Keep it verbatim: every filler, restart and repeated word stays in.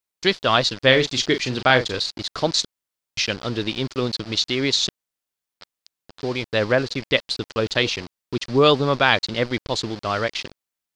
Drift ice of various descriptions about us is constantly under the influence of mysterious according to their relative depths of flotation, which whirl them about in every possible direction.